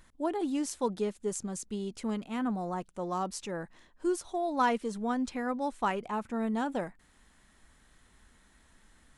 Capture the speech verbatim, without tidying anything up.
What a useful gift this must be to an animal like the lobster, whose whole life is one terrible fight after another.